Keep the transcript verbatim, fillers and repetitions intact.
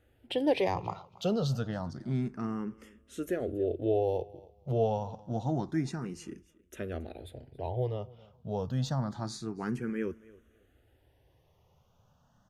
真的这样吗？真的是这个样子。嗯嗯，是这样。我我我我和我对象一起参加马拉松，然后呢，我对象呢他是完全没有